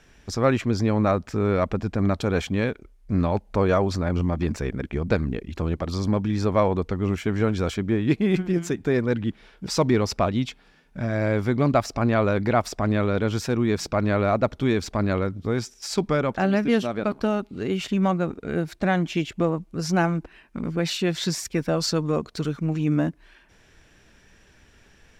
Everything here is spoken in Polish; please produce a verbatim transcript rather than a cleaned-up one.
Pracowaliśmy z nią nad apetytem na czereśnie, no to ja uznałem, że ma więcej energii ode mnie i to mnie bardzo zmobilizowało do tego, żeby się wziąć za siebie i więcej tej energii w sobie rozpalić. Wygląda wspaniale, gra wspaniale, reżyseruje wspaniale, adaptuje wspaniale. To jest super optymistyczna Ale wiesz, wiadomo. Bo to jeśli mogę wtrącić, bo znam właściwie wszystkie te osoby, o których mówimy.